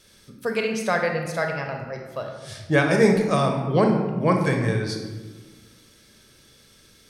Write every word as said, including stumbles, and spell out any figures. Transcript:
for getting started and starting out on the right foot? Yeah, I think um, one one thing is